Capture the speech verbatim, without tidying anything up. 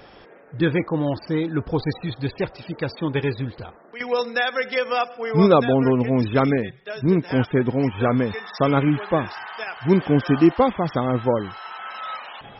devait commencer le processus de certification des résultats. Nous n'abandonnerons jamais, nous ne concéderons jamais, ça n'arrive pas. Vous ne concédez pas face à un vol.